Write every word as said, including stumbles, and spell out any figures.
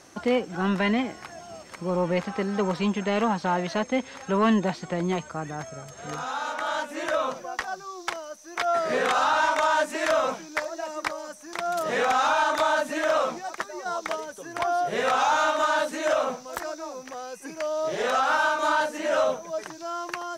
Te gambane gorobete telde wosinchu dairo hasabisate lowon dastanya ikkadatra.